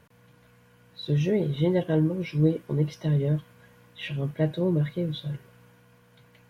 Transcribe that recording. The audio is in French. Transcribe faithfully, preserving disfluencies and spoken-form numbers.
Ce jeu est généralement joué en extérieur sur un plateau marqué au sol.